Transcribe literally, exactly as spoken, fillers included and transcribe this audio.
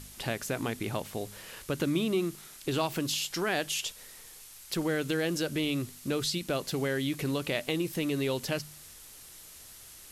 text, that might be helpful. But the meaning is often stretched to where there ends up being no seatbelt, to where you can look at anything in the Old Testament